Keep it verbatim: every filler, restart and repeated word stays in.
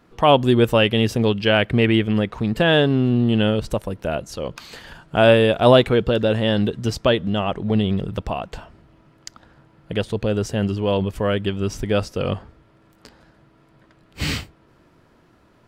probably with like any single jack, maybe even like queen ten, you know, stuff like that. So I, I like how he played that hand despite not winning the pot. I guess we'll play this hand as well before I give this to Gusto.